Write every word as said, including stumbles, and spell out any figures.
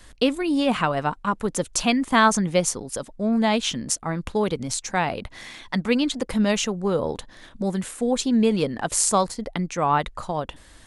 Every year, however, upwards of ten thousand vessels of all nations are employed in this trade and bring into the commercial world more than forty million of salted and dried cod.